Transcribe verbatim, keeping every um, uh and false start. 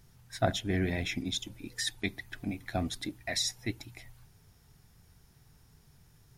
Such variation is to be expected when it comes to aesthetic.